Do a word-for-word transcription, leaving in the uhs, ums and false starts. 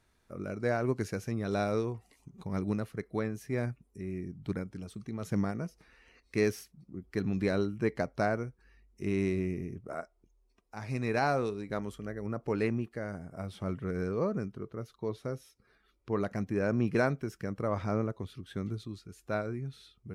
hablar de algo que se ha señalado con alguna frecuencia eh, durante las últimas semanas, que es que el Mundial de Qatar eh, ha, ha generado, digamos, una, una polémica a su alrededor, entre otras cosas, por la cantidad de migrantes que han trabajado en la construcción de sus estadios,